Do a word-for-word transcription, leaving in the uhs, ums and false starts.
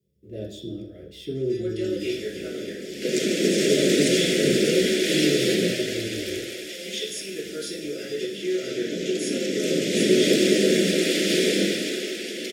That's not right. Surely. Or delegate your calendar. You should see the person you added appear under each of your